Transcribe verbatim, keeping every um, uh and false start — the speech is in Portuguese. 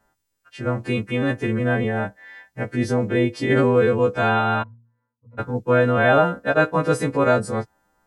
tiver um tempinho, né, terminar a minha, minha Prison Break, eu, eu vou estar tá acompanhando ela. Ela é quantas temporadas?